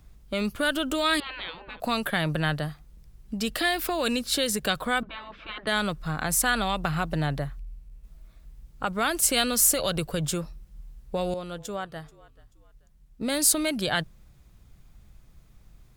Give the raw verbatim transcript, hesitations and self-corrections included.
Emprado do ahena obekon kran benada. Di kan fa woni kire zikakora bia ofia da no pa ansa na waba ha benada. Abrantia no se ode kwadwo. Wo wo no joada. Menso me di ad